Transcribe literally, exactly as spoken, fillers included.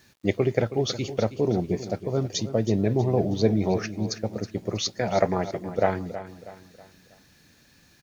Několik rakouských praporů by v takovém případě nemohlo území Holštýnska proti pruské armádě ubránit.